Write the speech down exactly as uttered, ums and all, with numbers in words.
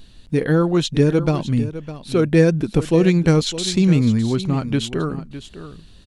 The air was dead about me, so dead that the floating dust seemingly was not disturbed.